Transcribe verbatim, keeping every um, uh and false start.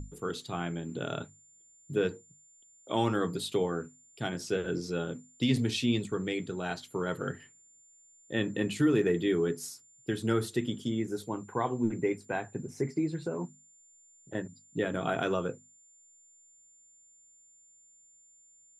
the first time, and uh, the owner of the store kind of says, uh, these machines were made to last forever. And and truly they do. It's there's no sticky keys. This one probably dates back to the sixties or so. And yeah, no, I, I love it.